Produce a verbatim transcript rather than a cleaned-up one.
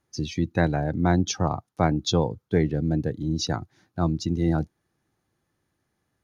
子虚带来 mantra 梵咒对人们的影响。那我们今天要